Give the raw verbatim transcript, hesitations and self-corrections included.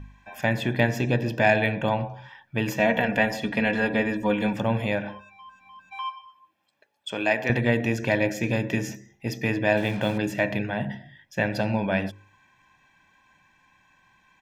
Friends, you can see that this bell ringtone will set, and friends, you can adjust guys this volume from here. So like that guys, this Galaxy guys, this space bell ringtone will set in my Samsung mobile.